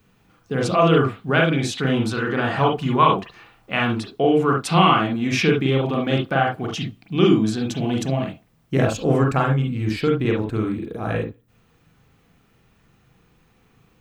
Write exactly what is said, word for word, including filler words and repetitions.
There's other revenue streams that are going to help you out. And over time, you should be able to make back what you lose in twenty twenty. Yes, over time, you should be able to. I,